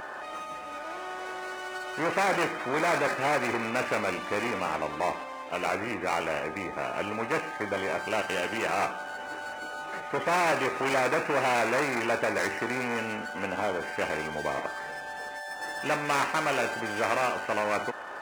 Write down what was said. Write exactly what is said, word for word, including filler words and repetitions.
يصادف ولادة هذه النسمة الكريمة على الله العزيز على أبيها المجسد لأخلاق أبيها، تصادف ولادتها ليلة العشرين من هذا الشهر المبارك، لما حملت بالزهراء صلوات